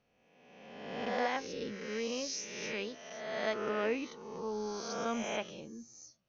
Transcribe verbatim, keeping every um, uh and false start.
Green Street, agreed for some seconds.